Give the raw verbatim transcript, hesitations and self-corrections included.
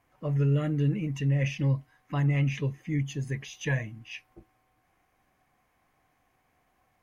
of the London International Financial Futures Exchange.